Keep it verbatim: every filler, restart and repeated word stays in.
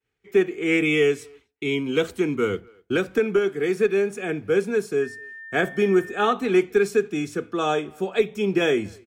areas in Lichtenburg. Lichtenburg residents and businesses have been without electricity supply for eighteen days.